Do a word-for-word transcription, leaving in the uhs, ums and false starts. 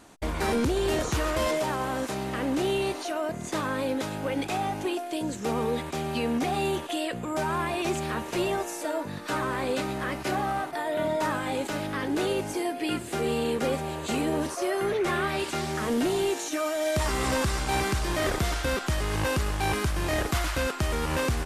I need your love, I need your time. When everything's wrong, you make it right. I feel so high, I go alive. I need to be free with you tonight. I need your love.